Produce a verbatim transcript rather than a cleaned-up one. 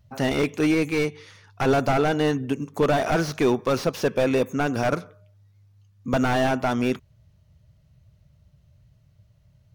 ہیں. ایک تو یہ کہ اللہ تعالیٰ نے کرۂ ارض کے اوپر سب سے پہلے اپنا گھر بنایا، تعمیر